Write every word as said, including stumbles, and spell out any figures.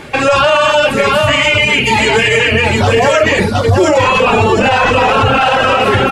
Love and feeling.